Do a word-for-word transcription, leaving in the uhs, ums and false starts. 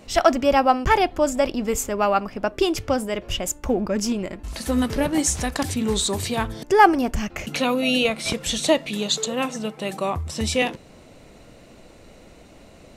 że odbierałam parę pozder i wysyłałam chyba pięć pozder przez pół godziny. Czy to naprawdę jest taka filozofia? Dla mnie tak. I Chloe, jak się przyczepi jeszcze raz do tego, w sensie...